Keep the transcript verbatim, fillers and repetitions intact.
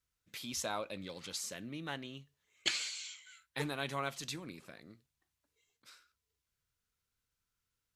peace out and you'll just send me money. And then I don't have to do anything.